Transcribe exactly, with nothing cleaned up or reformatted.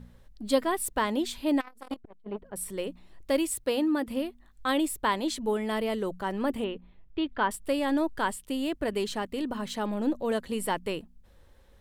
जगात स्पॅनिश हे नाव जरी प्रचलित असले तरी स्पेनमध्ये आणि स्पॅनिश बोलणाऱ्या लोकांमध्ये ती कास्तेयानो कास्तिये प्रदेशातील भाषा म्हणून ओळखली जाते.